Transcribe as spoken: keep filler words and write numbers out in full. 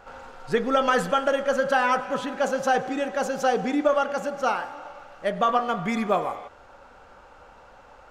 যেগুলা মাইজ ভান্ডারের কাছে চায়, আটপশির কাছে চায়, পীরের কাছে চায়, বিরি বাবার কাছে চায়। এক বাবার নাম বিরি বাবা।